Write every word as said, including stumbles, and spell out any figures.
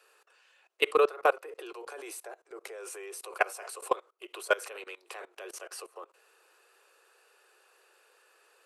Y por otra parte, el vocalista lo que hace es tocar saxofón. Y tú sabes que a mí me encanta el saxofón.